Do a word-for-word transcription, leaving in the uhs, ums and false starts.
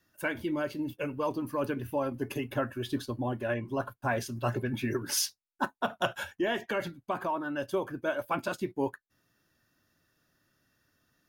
Thank you, mate, and well done for identifying the key characteristics of my game: lack of pace and lack of endurance. Yeah, it's great to be back on and uh, talking about a fantastic book.